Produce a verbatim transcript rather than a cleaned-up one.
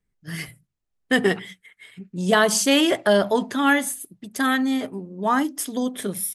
Ya şey e, o tarz bir tane White Lotus